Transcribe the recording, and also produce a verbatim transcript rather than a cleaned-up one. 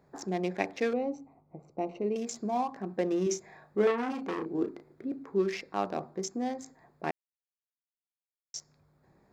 As manufacturers, especially small companies, worry they would be pushed out of business by